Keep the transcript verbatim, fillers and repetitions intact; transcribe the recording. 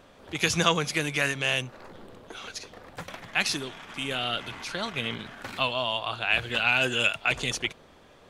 because no one's gonna get it, man. No one's gonna... Actually, the the, uh, the trail game. Oh, oh, okay. I, I, I can't speak.